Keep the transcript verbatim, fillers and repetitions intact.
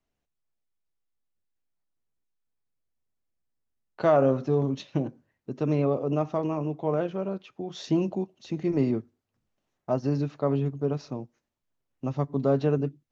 Cara, eu, eu, eu também, eu, na, fa- na- no colégio era tipo cinco cinco e meio. Às vezes eu ficava de recuperação. Na faculdade era.